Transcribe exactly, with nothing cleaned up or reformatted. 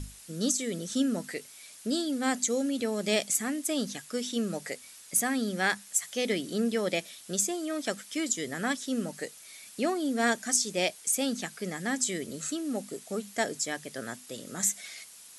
にじゅうにひんもく、にいは調味料でさんぜんひゃくひんもく、さんいは酒類飲料でにせんよんひゃくきゅうじゅうななひんもく、よんいは菓子でせんひゃくななじゅうにひんもく、こういった内訳となっています。